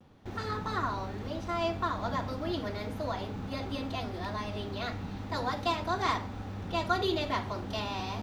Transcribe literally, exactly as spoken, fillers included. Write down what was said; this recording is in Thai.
ผ้าเปล่าไม่ใช่เปล่าว่าแบบเออผู้หญิงวันนั้นสวยเรียนเรียนแก่งหรืออะไรอะไรเงี้ยแต่ว่าแกก็แบบแกก็ดีในแบบของแก